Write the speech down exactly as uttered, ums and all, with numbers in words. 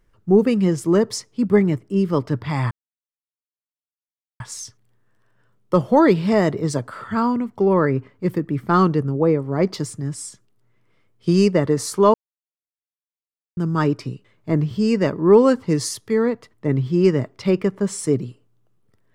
Moving his lips, he bringeth evil to pass. The hoary head is a crown of glory, if it be found in the way of righteousness. He that is slow the mighty, and he that ruleth his spirit than he that taketh a city.